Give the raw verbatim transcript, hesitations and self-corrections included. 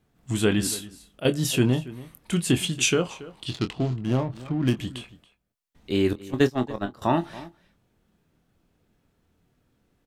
vous allez additionner toutes ces features qui se trouvent bien sous l'Epic. Et donc, on descend encore d'un cran.